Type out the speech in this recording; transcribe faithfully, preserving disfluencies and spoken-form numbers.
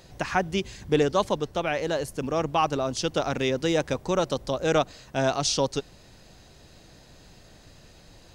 تحدي، بالإضافة بالطبع إلى استمرار بعض الأنشطة الرياضية ككرة الطائرة الشاطئة.